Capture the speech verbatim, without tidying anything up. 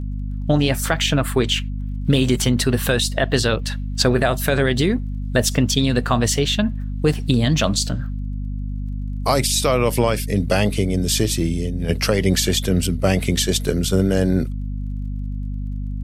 only a fraction of which made it into the first episode. So without further ado, let's continue the conversation with Ian Johnston. I started off life in banking in the city, in you know, trading systems and banking systems, and then